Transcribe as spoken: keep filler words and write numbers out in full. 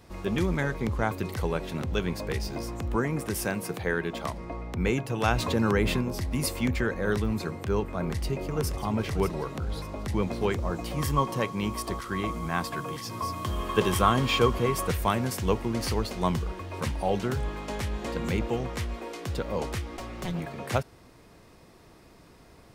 The new American Crafted collection at Living Spaces brings the sense of heritage home. Made to last generations, these future heirlooms are built by meticulous Amish woodworkers who employ artisanal techniques to create masterpieces. The designs showcase the finest locally sourced lumber, from alder to maple to oak, and you can custom